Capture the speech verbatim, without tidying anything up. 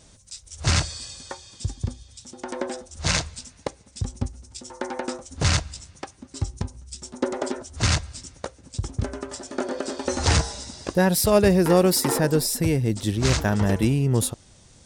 در سال هزار و سیصد و سه هجری قمری